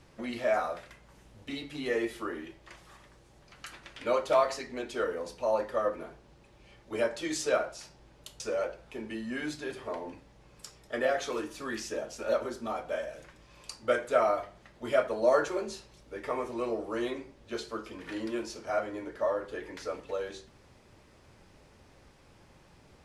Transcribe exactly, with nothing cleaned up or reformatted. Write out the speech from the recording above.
We have B P A-free, no toxic materials, polycarbonate. We have two sets that can be used at home, and actually three sets. That was my bad. But uh, we have the large ones. They come with a little ring just for convenience of having in the car, taking someplace.